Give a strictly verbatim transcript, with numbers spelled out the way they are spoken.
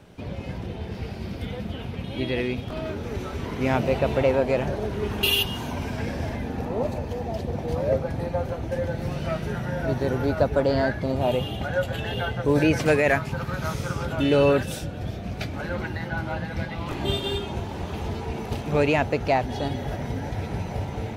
इधर भी यहाँ पे कपड़े वगैरह। इधर भी कपड़े हैं इतने सारे, हुडीज वगैरह, लोड्स, और यहाँ पे कैप्स हैं।